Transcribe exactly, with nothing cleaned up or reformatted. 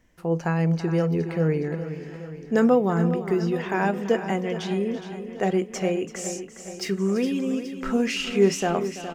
full-time to build your career. Number one, because you have the energy that it takes to really push yourself